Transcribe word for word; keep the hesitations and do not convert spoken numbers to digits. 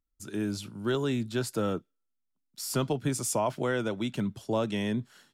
is really just a simple piece of software that we can plug in